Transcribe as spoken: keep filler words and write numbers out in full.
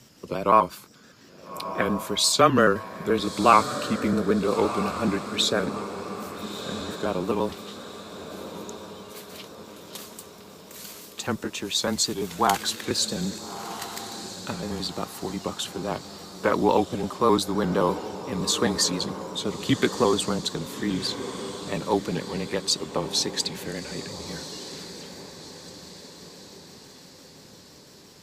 that off. And for summer, there's a block keeping the window open one hundred percent. And we've got a little temperature-sensitive wax piston. Uh, there's about forty bucks for that. That will open and close the window in the swing season. So it'll keep it closed when it's going to freeze and open it when it gets above sixty Fahrenheit in here.